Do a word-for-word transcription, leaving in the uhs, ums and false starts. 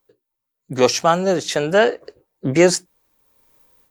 göçmenler için de bir